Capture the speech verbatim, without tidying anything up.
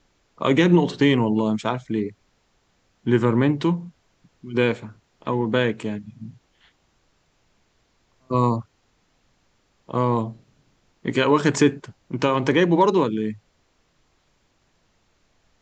آه، جايب نقطتين والله مش عارف ليه. ليفرمنتو، مدافع او باك يعني. اه. اه. جا- واخد ستة. انت انت جايبه برضو ولا ايه؟